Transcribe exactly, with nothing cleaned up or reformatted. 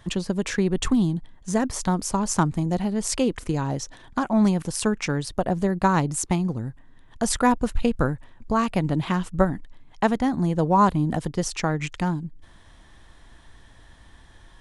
branches of a tree between, Zeb Stump saw something that had escaped the eyes not only of the searchers but of their guide Spangler. A scrap of paper, blackened and half-burnt, evidently the wadding of a discharged gun.